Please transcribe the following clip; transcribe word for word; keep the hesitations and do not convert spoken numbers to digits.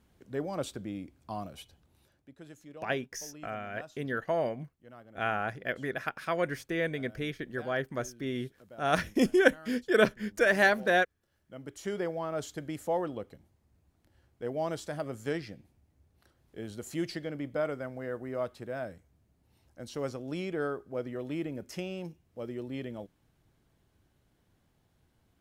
They want us to be honest. Because if you don't bikes in, uh, in your home, uh, I mean, h- how understanding uh, and patient your wife must be, uh, you know, to have that. Number two, they want us to be forward-looking. They want us to have a vision. Is the future going to be better than where we are today? And so as a leader, whether you're leading a team, whether you're leading a